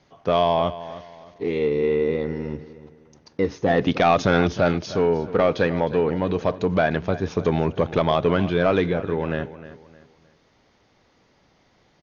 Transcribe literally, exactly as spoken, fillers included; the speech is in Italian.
e estetica, cioè nel senso, però cioè in modo, in modo fatto bene, infatti è stato molto acclamato, ma in generale Garrone.